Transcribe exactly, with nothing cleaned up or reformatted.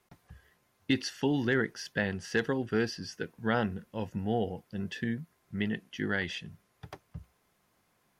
Its full lyrics span several verses that run of more than two minute duration.